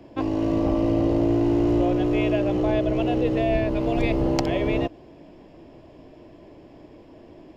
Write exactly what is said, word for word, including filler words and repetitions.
So nanti dah sampai mana-mana nanti saya sambung lagi highway ni.